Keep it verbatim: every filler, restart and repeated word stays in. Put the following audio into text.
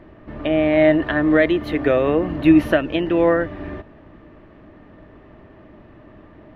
and I'm ready to go do some indoor